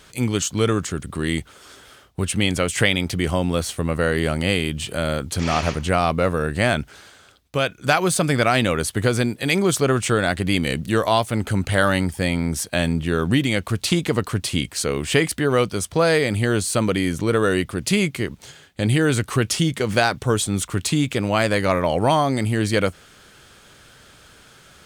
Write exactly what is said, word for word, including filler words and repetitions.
English literature degree, which means I was training to be homeless from a very young age, uh, to not have a job ever again. But that was something that I noticed, because in, in English literature and academia, you're often comparing things and you're reading a critique of a critique. So Shakespeare wrote this play, and here's somebody's literary critique, and here's a critique of that person's critique and why they got it all wrong, and here's yet a...